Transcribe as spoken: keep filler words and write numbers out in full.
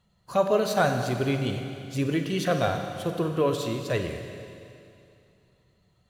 अखाफोर सान जिब्रै नि जिब्रैथि साना चतुर्दशी जायो।